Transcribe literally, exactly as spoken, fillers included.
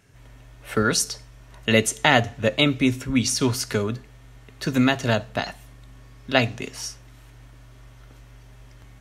First, let's add the M P three source code to the MATLAB path, like this.